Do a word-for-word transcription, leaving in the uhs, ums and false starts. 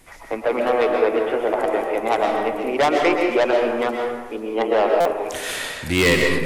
en términos de los derechos de las atenciones a las niñas migrantes y a los niños y niñas de adultos. Bien,